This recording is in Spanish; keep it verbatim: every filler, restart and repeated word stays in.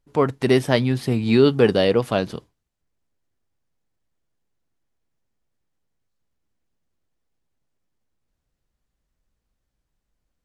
por tres años seguidos, ¿verdadero o falso?